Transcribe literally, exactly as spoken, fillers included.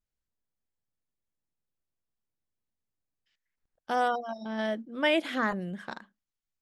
เออไม่ทันค่ะ